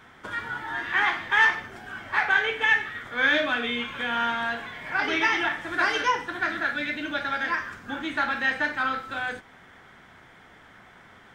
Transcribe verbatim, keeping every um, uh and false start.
Eh, eh, eh, balikan. Eh, balikan. Balikan. Sebentar, balikan. Sebentar, sebentar. Gue ingetin dulu buat sahabat dasar. Mungkin sahabat dasar kalau ke